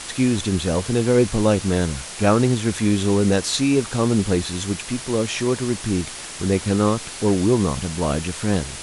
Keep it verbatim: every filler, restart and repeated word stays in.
excused himself in a very polite manner, drowning his refusal in that sea of commonplaces which people are sure to repeat when they cannot or will not oblige a friend.